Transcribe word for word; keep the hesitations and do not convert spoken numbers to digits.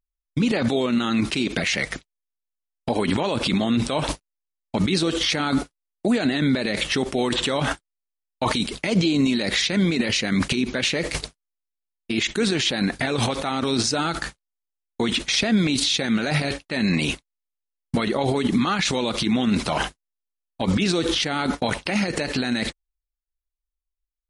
Mire volnánk képesek? Ahogy valaki mondta, a bizottság olyan emberek csoportja, akik egyénileg semmire sem képesek, és közösen elhatározzák, hogy semmit sem lehet tenni. Vagy ahogy más valaki mondta, a bizottság a tehetetlenek